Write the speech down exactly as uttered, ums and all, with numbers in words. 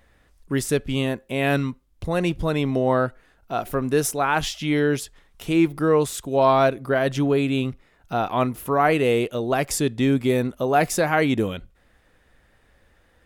recipient, and plenty, plenty more uh, from this last year's Cave Girls squad graduating uh, on Friday, Alexa Dugan. Alexa, how are you doing?